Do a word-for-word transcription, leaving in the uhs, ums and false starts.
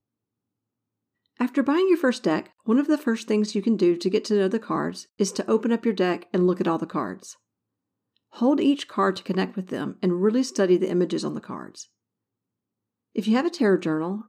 After buying your first deck, one of the first things you can do to get to know the cards is to open up your deck and look at all the cards. Hold each card to connect with them and really study the images on the cards. If you have a tarot journal,